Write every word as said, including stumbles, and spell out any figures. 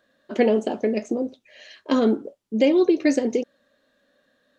pronounce that for next month. Um, they will be presenting